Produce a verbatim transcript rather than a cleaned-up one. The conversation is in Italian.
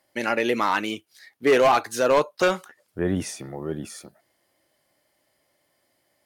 menare le mani, vero Axaroth? Verissimo, verissimo.